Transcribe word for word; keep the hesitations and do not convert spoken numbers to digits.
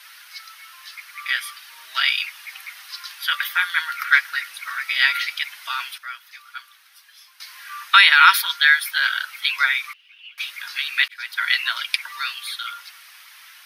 is lame. So if I remember correctly, this is where we're gonna actually get the bombs from fuel complexes. Oh yeah, also there's the thing where I, I mean, Metroids are in the like room, so